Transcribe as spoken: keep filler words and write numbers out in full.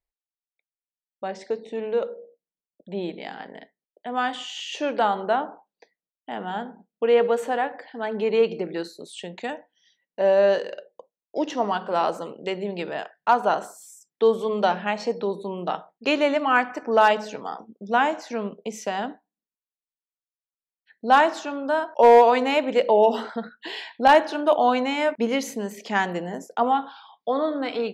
Başka türlü değil yani. Hemen şuradan da hemen buraya basarak hemen geriye gidebiliyorsunuz çünkü. Ee, uçmamak lazım dediğim gibi. Az az. Dozunda. Her şey dozunda. Gelelim artık Lightroom'a. Lightroom ise Lightroom'da o oynayabilir o Lightroom'da oynayabilirsiniz kendiniz ama onunla ilgili